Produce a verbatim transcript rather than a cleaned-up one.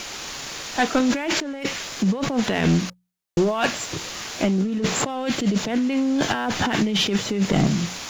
I congratulate both of them on awards, and we look forward to deepening our partnerships with them.